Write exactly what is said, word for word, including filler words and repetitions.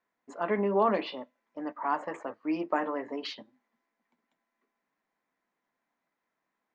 is under new ownership in the process of revitalization.